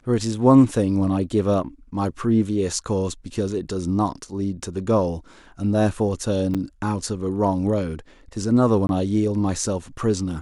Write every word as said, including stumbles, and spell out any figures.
For it is one thing when I give up my previous course because it does not lead to the goal, and therefore turn out of a wrong road. 'Tis another when I yield myself a prisoner,